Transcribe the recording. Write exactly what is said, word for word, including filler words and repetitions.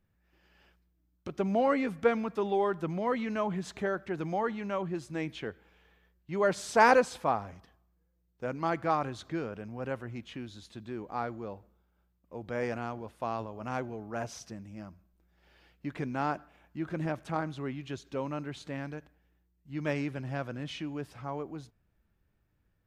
But the more you've been with the Lord, the more you know His character, the more you know His nature, you are satisfied that my God is good, and whatever He chooses to do, I will obey and I will follow and I will rest in Him. You cannot, you can have times where you just don't understand it. You may even have an issue with how it was.